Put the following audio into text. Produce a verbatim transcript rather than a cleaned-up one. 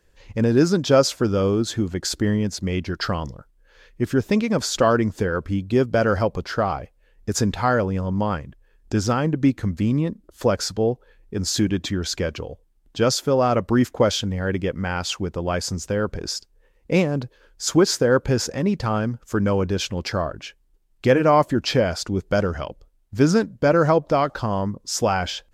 And it isn't just for those who've experienced major trauma. If you're thinking of starting therapy, give BetterHelp a try. It's entirely online, designed to be convenient, flexible, and suited to your schedule. Just fill out a brief questionnaire to get matched with a licensed therapist. And switch therapists anytime for no additional charge. Get it off your chest with BetterHelp. Visit betterhelp.com slash